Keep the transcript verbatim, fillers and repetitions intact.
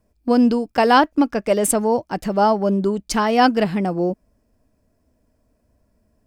ಒಂದು ಕಲಾತ್ಮಕ ಕೆಲಸವೋ ಅಥವಾ ಒಂದು ಛಾಯಾಗ್ರಹಣವೋ